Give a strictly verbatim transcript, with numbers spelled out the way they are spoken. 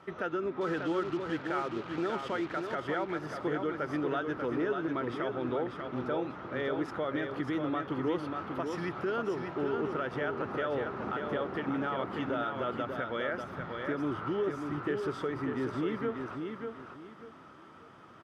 Ele está dando um corredor duplicado, não só em Cascavel, mas esse corredor está vindo lá de Toledo, do Marechal Rondon. Então, é, o escoamento que vem do Mato Grosso, facilitando o, o trajeto até o, até o terminal aqui da, da, da Ferroeste. Temos duas interseções em desnível.